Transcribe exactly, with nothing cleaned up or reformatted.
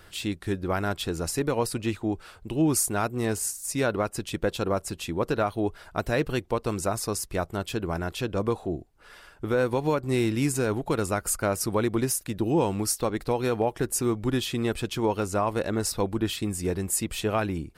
či k dwanaście za sebe rozsudžichu, druhu snadnie z dwadzieścia trzy dwadzieścia pięć wotedachu, a tajbrik potom zaso z piętnaście dwanaście dobychu. W wobodnej lize Wukoder-Sakska su volejbolistki druho mustwa Viktoria Worklicy w Budyšinie przeciwko rezerwy M S V Budyšin z jeden trzy przyrali.